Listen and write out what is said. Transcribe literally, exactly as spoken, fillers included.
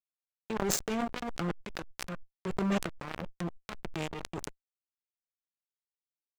He was standing on the picket line with a megaphone and propagated his